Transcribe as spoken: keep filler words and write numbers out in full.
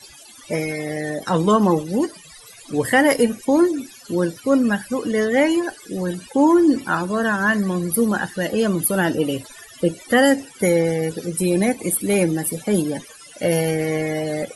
آه الله موجود وخلق الكون، والكون مخلوق لغاية، والكون عبارة عن منظومة أخلاقية من صنع الإله. الثلاث ديانات إسلام، مسيحية،